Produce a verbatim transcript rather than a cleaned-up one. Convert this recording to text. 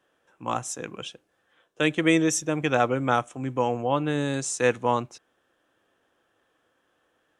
موثر باشه. تا اینکه به این رسیدم که درباره مفهومی با عنوان سروانت